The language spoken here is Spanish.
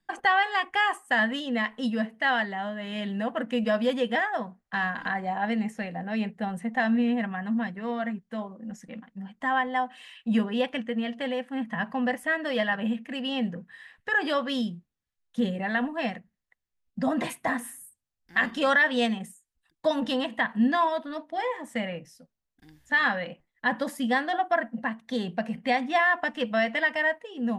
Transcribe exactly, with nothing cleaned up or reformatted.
Estaba en la casa, Dina, y yo estaba al lado de él, ¿no? Porque yo había llegado a, allá a Venezuela, ¿no? Y entonces estaban mis hermanos mayores y todo, y no sé qué más. No estaba al lado. Y yo veía que él tenía el teléfono y estaba conversando y a la vez escribiendo. Pero yo vi que era la mujer. ¿Dónde estás? ¿A qué Ujú, hora vienes? ¿Con quién estás? No, tú no puedes hacer eso, ujú. ¿sabes? Atosigándolo para qué, para que esté allá, para qué, para verte la cara a ti. No,